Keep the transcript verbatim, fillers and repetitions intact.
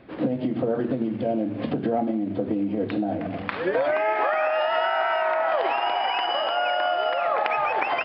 Thank you for everything you've done and for drumming and for being here tonight.